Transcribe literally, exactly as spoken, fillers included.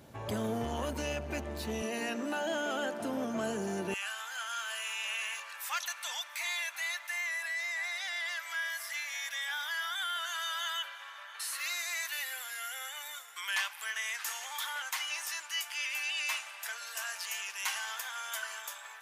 क्यों दे पिछे ना तू मर फट धोखे दे तेरे मैं सिर आया सिर आया मैं अपने दोहां दी जिंदगी कल्ला जी रहा।